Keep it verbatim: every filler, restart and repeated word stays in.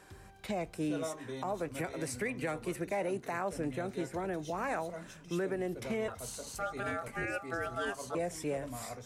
techies, all the ju- the street junkies. We got eight thousand junkies running wild, living in tents. Yes, yes.